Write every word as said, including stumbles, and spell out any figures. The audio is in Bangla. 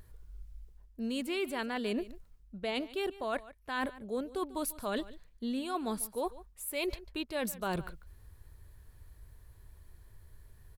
নিজেই জানালেন, ব্যাঙ্কের পর তাঁর গন্তব্যস্থল লিয়ঁ মস্কো সেন্ট পিটার্সবার্গ।